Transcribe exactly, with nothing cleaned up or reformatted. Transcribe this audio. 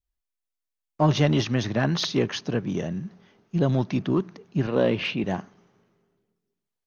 Els genis més grans s'hi extravien, i la multitud hi reeixirà.